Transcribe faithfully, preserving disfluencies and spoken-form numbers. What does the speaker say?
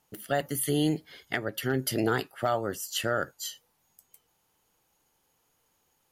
fled the scene and returned to Nightcrawler's church.